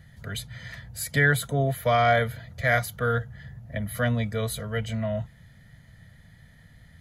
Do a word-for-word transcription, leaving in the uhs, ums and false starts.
Scare School five, Casper, and Friendly Ghost Original.